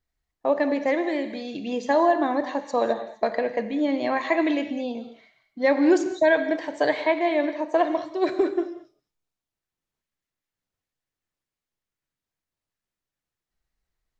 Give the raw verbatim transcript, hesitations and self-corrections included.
هو كان بيتهيألي بي بي بيصور مع مدحت صالح، فكانوا كاتبين يعني هو حاجة من الاتنين، يا أبو يوسف شرب مدحت صالح حاجة، يا مدحت صالح مخطوب.